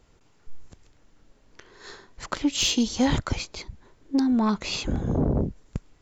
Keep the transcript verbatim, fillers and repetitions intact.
включи яркость на максимум